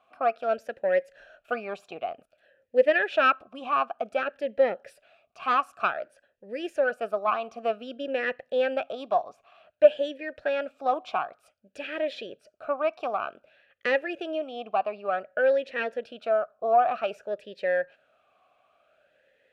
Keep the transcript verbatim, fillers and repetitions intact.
curriculum supports for your students. Within our shop, we have adapted books, task cards, resources aligned to the V B MAP and the ABLES, behavior plan flowcharts, data sheets, curriculum, everything you need, whether you are an early childhood teacher or a high school teacher.